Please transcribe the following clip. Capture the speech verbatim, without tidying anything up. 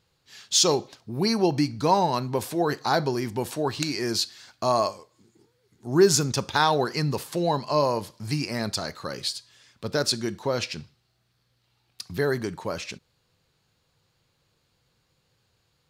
So we will be gone before, I believe, before he is uh, risen to power in the form of the Antichrist. But that's a good question. Very good question.